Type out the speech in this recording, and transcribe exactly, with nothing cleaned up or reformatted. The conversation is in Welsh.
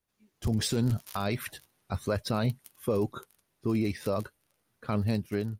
Twngsten, Aifft, athletau, ffowc, ddwyieithog, canhedryn.